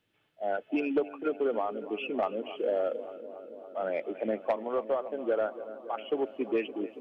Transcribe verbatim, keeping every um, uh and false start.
তিন লক্ষের উপরে মানুষ বেশি মানুষ মানে এখানে কর্মরত আছেন যারা পার্শ্ববর্তী দেশগুলি